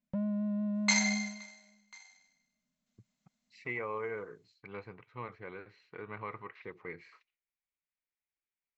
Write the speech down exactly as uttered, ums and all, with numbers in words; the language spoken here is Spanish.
Sí, obvio, en los centros comerciales es mejor porque pues